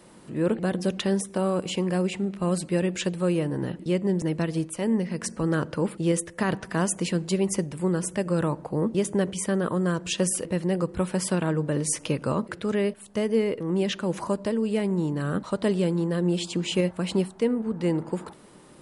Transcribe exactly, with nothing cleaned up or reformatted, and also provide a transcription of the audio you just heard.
zbiór. Bardzo często sięgałyśmy po zbiory przedwojenne. Jednym z najbardziej cennych eksponatów jest kartka z tysiąc dziewięćset dwunastego roku. Jest napisana ona przez pewnego profesora lubelskiego, który wtedy mieszkał w hotelu Janina. Hotel Janina mieścił się właśnie w tym budynku, w